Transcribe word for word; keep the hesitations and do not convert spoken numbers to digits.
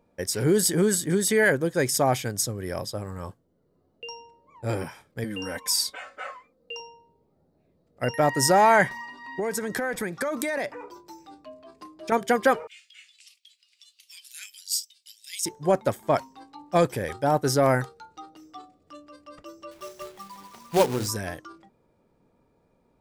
Right, so who's who's who's here? It looked like Sasha and somebody else. I don't know. Ugh, maybe Rex. All right, Balthazar. Words of encouragement. Go get it. Jump, jump, jump. What the fuck? Okay, Balthazar. What was that?